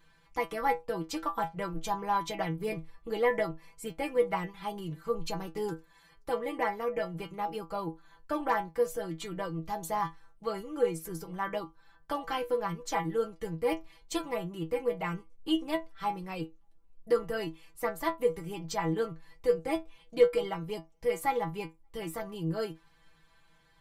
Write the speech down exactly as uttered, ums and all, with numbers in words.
tại kế hoạch tổ chức các hoạt động chăm lo cho đoàn viên, người lao động dịp Tết Nguyên đán hai nghìn không trăm hai mươi tư. Tổng Liên đoàn Lao động Việt Nam yêu cầu công đoàn cơ sở chủ động tham gia với người sử dụng lao động, công khai phương án trả lương thường Tết trước ngày nghỉ Tết Nguyên đán ít nhất hai mươi ngày. Đồng thời, giám sát việc thực hiện trả lương thường Tết, điều kiện làm việc, thời gian làm việc, thời gian nghỉ ngơi.